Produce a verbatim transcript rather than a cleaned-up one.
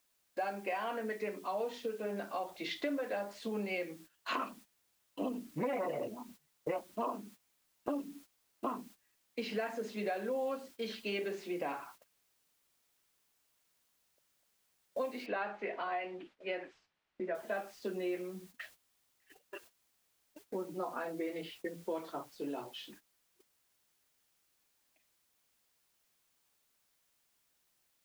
dann gerne mit dem Ausschütteln auch die Stimme dazu nehmen. Ich lasse es wieder los, ich gebe es wieder ab. Und ich lade Sie ein, jetzt wieder Platz zu nehmen und noch ein wenig dem Vortrag zu lauschen.